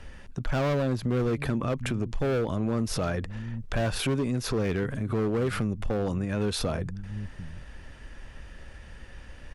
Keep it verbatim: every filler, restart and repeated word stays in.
The power lines merely come up to the pole on one side, pass through the insulator, and go away from the pole on the other side.